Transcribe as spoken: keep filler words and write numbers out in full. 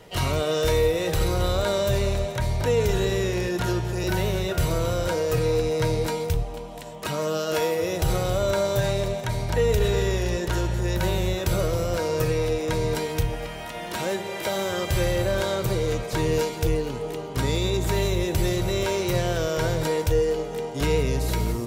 हाय हाय तेरे दुख ने भारे, हाय हाय तेरे दुख ने भारे। हत्ता पैरा विच किल नेज़े विने या है दिल, येसू